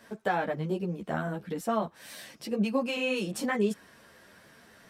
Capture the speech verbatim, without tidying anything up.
다라는 얘기입니다. 그래서 지금 미국이 지난